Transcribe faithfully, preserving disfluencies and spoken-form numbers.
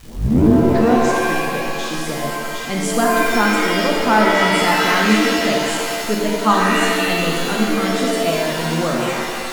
"Good," she said, and swept across the little parlor and sat down in her place, with the calmest and most unconscious air in the world.